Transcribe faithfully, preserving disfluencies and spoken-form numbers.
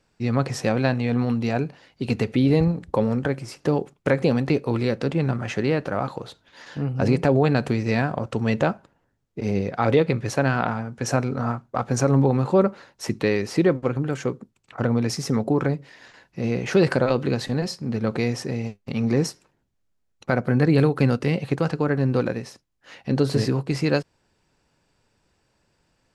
idioma que se habla a nivel mundial y que te piden como un requisito prácticamente obligatorio en la mayoría de trabajos. Así que Ujú. está buena tu idea o tu meta. Eh, habría que empezar a, a empezar a, a pensarlo un poco mejor. Si te sirve, por ejemplo, yo, ahora que me lo decís, se me ocurre, eh, yo he descargado aplicaciones de lo que es eh, inglés para aprender y algo que noté es que tú vas a cobrar en dólares. Entonces, si Sí. vos quisieras